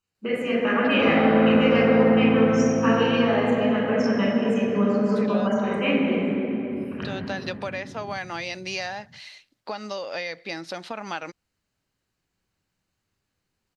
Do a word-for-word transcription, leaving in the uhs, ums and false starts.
De cierta manera, que tenga como menos habilidades que una persona que sí tuvo sus dos Sí, lo papás presentes. total, yo por eso, bueno, hoy en día cuando, eh, pienso en formarme